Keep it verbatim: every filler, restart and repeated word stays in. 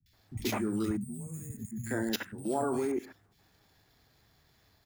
If you're really bloated, if you're carrying extra water weight,